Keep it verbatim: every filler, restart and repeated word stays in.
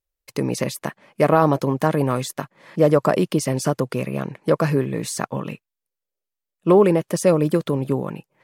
menehtymisestä ja Raamatun tarinoista ja joka ikisen satukirjan, joka hyllyissä oli. Luulin, että se oli jutun juoni,